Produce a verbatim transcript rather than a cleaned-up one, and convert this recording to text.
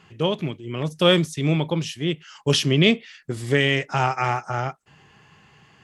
דורטמונד, אם אני לא טועה, הם סיימו מקום שביעי או שמיני, וה...